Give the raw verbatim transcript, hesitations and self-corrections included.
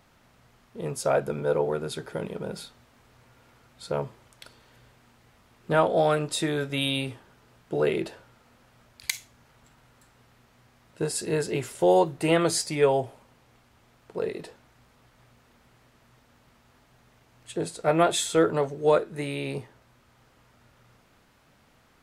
inside the middle where the zirconium is. So now on to the blade. This is a full Damasteel blade. Just, I'm not certain of what the